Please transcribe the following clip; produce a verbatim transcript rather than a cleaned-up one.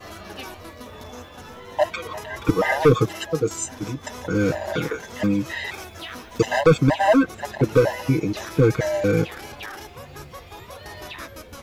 تبقى حاجة خفيفة بس جدا يعني الهدف منها تبقى إن أنت